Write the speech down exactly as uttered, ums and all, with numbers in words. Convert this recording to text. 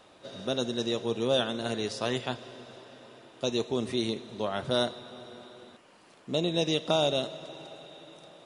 البلد الذي يقول رواية عن أهله صحيحة قد يكون فيه ضعفاء. من الذي قال